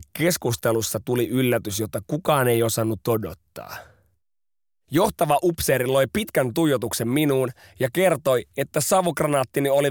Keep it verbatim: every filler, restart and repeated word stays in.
Keskustelussa tuli yllätys, jota kukaan ei osannut odottaa. Johtava upseeri loi pitkän tuijotuksen minuun ja kertoi, että savukranaаттini oli